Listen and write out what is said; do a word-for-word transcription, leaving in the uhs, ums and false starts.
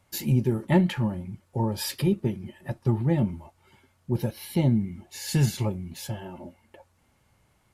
either entering or escaping at the rim with a thin, sizzling sound.